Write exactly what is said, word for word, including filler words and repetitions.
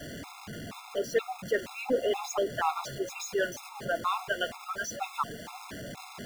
El seu objectiu era assaltar les posicions de remat de la corona espanyola.